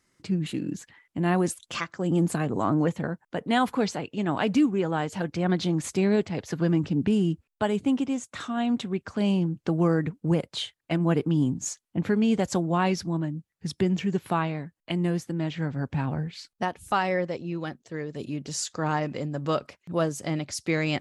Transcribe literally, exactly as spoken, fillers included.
two shoes. And I was cackling inside along with her. But now, of course, I, you know, I do realize how damaging stereotypes of women can be. But I think it is time to reclaim the word witch and what it means. And for me, that's a wise woman who's been through the fire and knows the measure of her powers. That fire that you went through, that you describe in the book, was an experience